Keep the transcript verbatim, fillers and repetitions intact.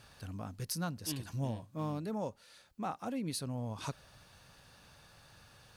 ってのはまあ別なんですけども、うんうんうん、でもまあある意味その発